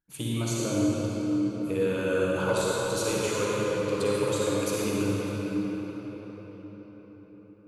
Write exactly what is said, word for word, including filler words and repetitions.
في مثلا آه، بحسه خط سير شوية، تضييع فرص كان كتير جدا.